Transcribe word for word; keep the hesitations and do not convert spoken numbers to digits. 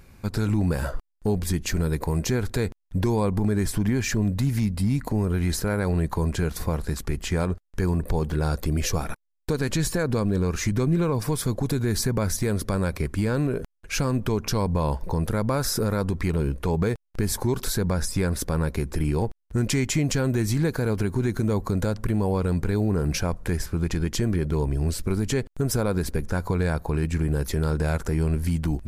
Toată lumea, optzeci și unu de concerte, două albume de studio și un D V D cu înregistrarea unui concert foarte special pe un pod la Timișoara. Toate acestea, doamnelor și domnilor, au fost făcute de Sebastian Spanache pian, Shanto Cioba contrabas, Radu Pieloi tobe, pe scurt Sebastian Spanache trio, în cei cinci ani de zile care au trecut de când au cântat prima oară împreună în șaptesprezece decembrie două mii unsprezece în sala de spectacole a Colegiului Național de Artă Ion Vidu